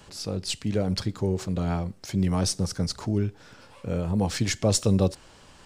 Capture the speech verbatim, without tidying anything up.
als Spieler im Trikot. Von daher finden die meisten das ganz cool. Äh, haben auch viel Spaß dann da.